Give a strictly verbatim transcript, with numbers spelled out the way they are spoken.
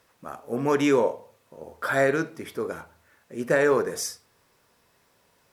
まあ、重りを変えるっていう人がいたようです。